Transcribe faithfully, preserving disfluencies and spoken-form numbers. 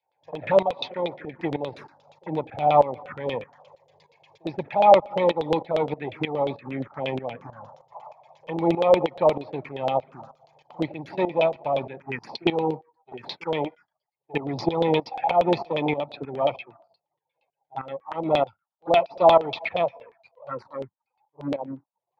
and how much strength you've given us in the power of prayer. There's the power of prayer to look over the heroes in Ukraine right now. And we know that God is looking after them. We can see that by the, their skill, their strength, their resilience, how they're standing up to the Russians. Uh, I'm a lapsed Irish Catholic, uh, so I'm,